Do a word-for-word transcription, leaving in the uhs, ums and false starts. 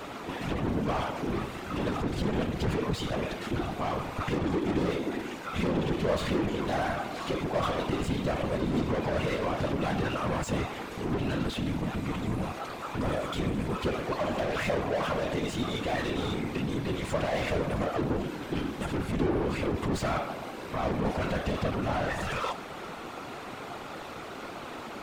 képp koo xamante ni fii jàpp nga ni ñi boo ko waxee waatal laa dina avancé buñ nan la suñu buntu ngir ñu kii ñu ko képp ku am tamit xew boo xamante ni si nii gars yi dañuy dañuy dañuy foto ay xew defar album defar vidéo xew tout ça waaw boo contacté Tabou Laa